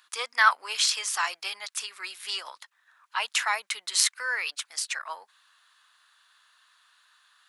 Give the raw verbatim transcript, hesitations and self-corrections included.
did not wish his identity revealed. I tried to discourage Mister O.